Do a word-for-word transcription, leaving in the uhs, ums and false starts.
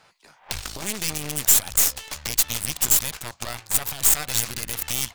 Oyun deneyimini yükselt. H P Victus laptop'la zafer sadece bir hedef değil,